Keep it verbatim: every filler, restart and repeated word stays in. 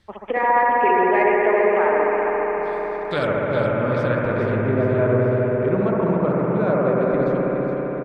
Mostrar que el lugar está ocupado. Claro, claro, no esa es la estrategia, queda claro. En un marco muy particular, la investigación